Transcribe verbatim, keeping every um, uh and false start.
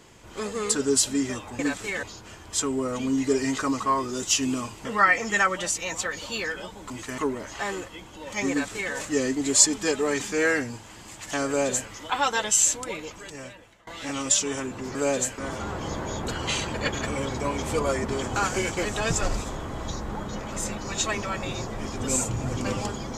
mm-hmm. to this vehicle. Get up here. So uh, when you get an incoming call, it lets you know. Right, and then I would just answer it here. Okay, correct. And hang you it can, up here. Yeah, you can just sit that right there and have that. Just, oh, that is sweet. Yeah, and I'll show you how to do that. Don't even feel like it does. Uh, it doesn't. Let's see, which lane do I need? The middle. The middle.